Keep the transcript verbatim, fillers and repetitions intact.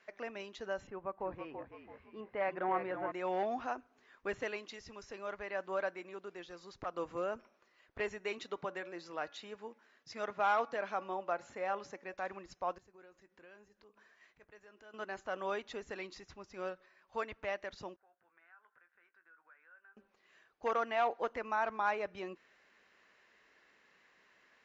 Clemente da Silva Correia. Integram a mesa de honra o excelentíssimo senhor vereador Adenildo de Jesus Padovan, presidente do Poder Legislativo, senhor Walter Ramão Barcelos, secretário municipal de Segurança e Trânsito, representando nesta noite o excelentíssimo senhor Rony Peterson Colpo Melo, prefeito de Uruguaiana, coronel Otemar Maia Bianchi,